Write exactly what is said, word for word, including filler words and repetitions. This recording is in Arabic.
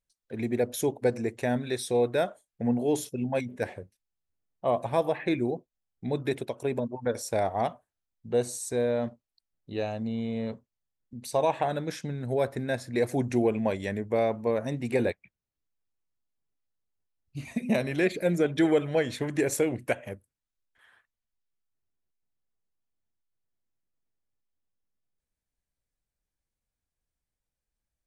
اللي بيلبسوك بدلة كاملة سوداء ومنغوص في المي تحت. اه هذا حلو، مدته تقريبا ربع ساعة بس. آه يعني بصراحة أنا مش من هواة الناس اللي أفوت جوا المي، يعني ب... ب... عندي قلق. يعني ليش أنزل جوا المي؟ شو بدي أسوي تحت؟